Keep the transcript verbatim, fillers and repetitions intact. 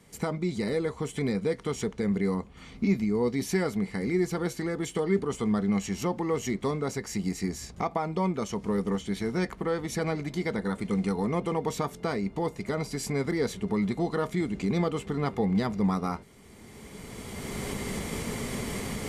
θα μπει για έλεγχο στην ΕΔΕΚ το Σεπτέμβριο. Ήδη ο Οδυσσέας Μιχαηλίδης απέστειλε επιστολή προς τον Μαρινό Σιζόπουλο ζητώντας εξηγήσεις. Απαντώντας, ο πρόεδρος της ΕΔΕΚ προέβησε αναλυτική καταγραφή των γεγονότων όπως αυτά υπόθηκαν στη συνεδρίαση του πολιτικού γραφείου του κινήματος πριν από μια εβδομάδα.